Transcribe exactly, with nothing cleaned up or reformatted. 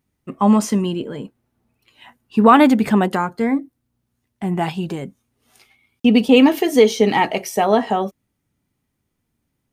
almost immediately. He wanted to become a doctor, and that he did. He became a physician at Excella Health